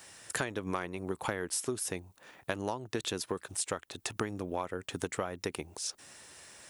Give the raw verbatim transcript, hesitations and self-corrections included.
This kind of mining required sluicing, and long ditches were constructed to bring the water to the dry diggings.